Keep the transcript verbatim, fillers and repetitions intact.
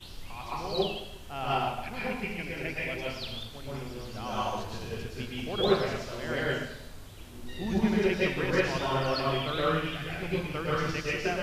possible. Uh, I don't think it's going to take less than twenty million dollars to, to be quarterback. Who's going to take the risk on, on, on thirty? I think thirty-six at that